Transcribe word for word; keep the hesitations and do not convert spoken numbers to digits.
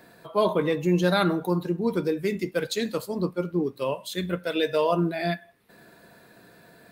poco gli aggiungeranno un contributo del venti per cento a fondo perduto, sempre per le donne